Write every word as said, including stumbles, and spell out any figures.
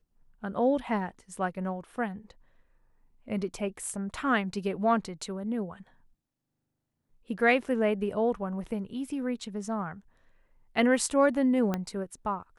An old hat is like an old friend, and it takes some time to get wonted to a new one. He gravely laid the old one within easy reach of his arm, and restored the new one to its box.